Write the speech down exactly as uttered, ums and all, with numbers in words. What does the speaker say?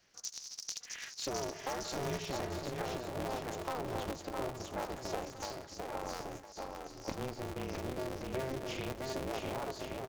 So our solution is to kind of solve this problem, which is to build this rocket site using these very cheap, cheap